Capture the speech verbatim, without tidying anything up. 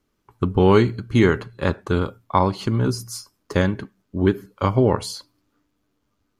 The boy appeared at the alchemist's tent with a horse.